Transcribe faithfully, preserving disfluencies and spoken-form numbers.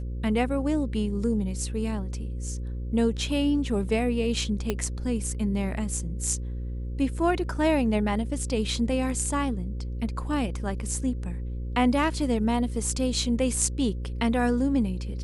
and ever will be luminous realities. No change or variation takes place in their essence. Before declaring their manifestation, they are silent and quiet like a sleeper, and after their manifestation they speak and are illuminated.